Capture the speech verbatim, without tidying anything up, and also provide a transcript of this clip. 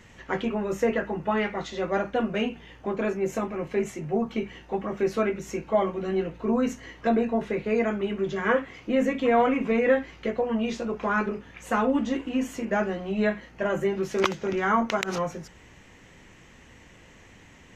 aqui com você que acompanha a partir de agora também com transmissão pelo Facebook, com o professor e psicólogo Danilo Cruz, também com Ferreira, membro de A A, e Ezequiel Oliveira, que é colunista do quadro Saúde e Cidadania, trazendo o seu editorial para a nossa discussão.